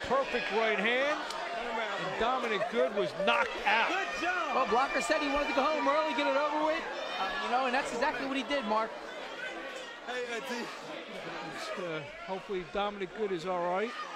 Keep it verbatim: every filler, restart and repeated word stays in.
Perfect right hand. And Dominic Good was knocked out. Well, Blocker said he wanted to go home early, get it over with. Uh, you know, and that's exactly what he did, Mark. Hey, uh, hopefully Dominic Good is all right.